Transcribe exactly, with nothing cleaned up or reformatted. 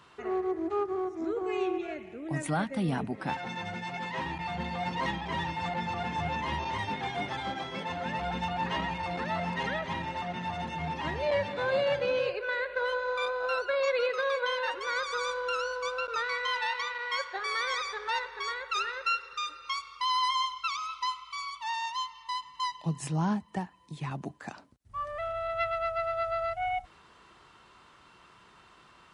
Od zlata jabuka. Od zlata jabuka.